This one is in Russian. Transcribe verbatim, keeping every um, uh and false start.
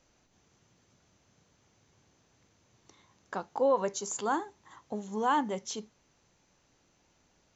какого числа у влада четыре